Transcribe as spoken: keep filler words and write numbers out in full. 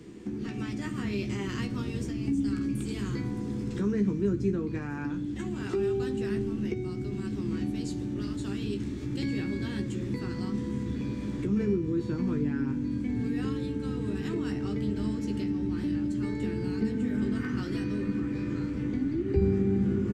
係咪即係誒 Icon Using Insta 知啊？咁你同邊度知道㗎？因為我有關注 Icon 微博㗎嘛，同埋 Facebook 咯，所以跟住有好多人轉發咯。咁你會唔會想去啊？會啊，應該會啊，因為我見到好似幾好玩，又有抽獎啦，跟住好多學校啲人都會去。